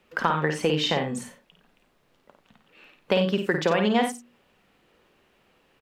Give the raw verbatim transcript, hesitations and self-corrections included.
conversations. Thank you for joining us.